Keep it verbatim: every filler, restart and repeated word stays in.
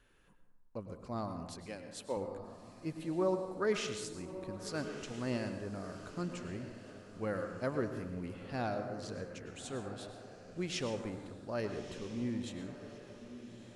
of the clowns again spoke, if you will graciously consent to land in our country, where everything we have is at your service, we shall be delighted to amuse you.